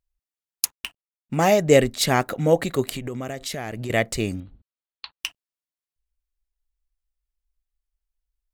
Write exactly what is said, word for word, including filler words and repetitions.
Mae dher chak mokiko kido marachar gi rateng'.